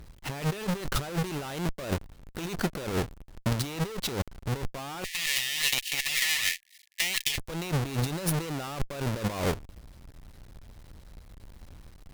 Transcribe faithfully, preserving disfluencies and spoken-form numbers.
Header दे ख'ल्ल दी line पर क्लिक करो जेह्दे च व्यापार लिखे दे होन ते अपने बिजनेस दे नां पर दबाओ।